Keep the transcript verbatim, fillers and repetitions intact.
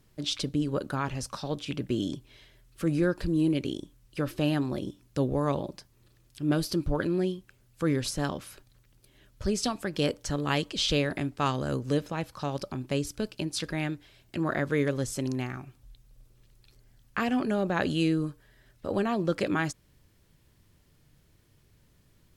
to be what God has called you to be for your community, your family, the world, and most importantly, for yourself. Please don't forget to like, share, and follow Live Life Called on Facebook, Instagram, and wherever you're listening now. I don't know about you, but when I look at my